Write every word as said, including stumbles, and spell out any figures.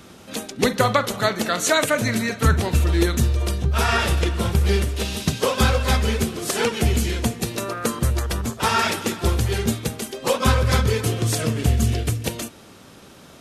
Muita batucada de cachaça de litro é conflito. Ai, que conflito, roubaram o cabrito do seu menino. Ai, que conflito, roubaram o cabrito do seu menino.